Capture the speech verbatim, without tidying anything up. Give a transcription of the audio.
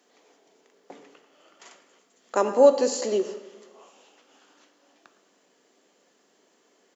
компот из слив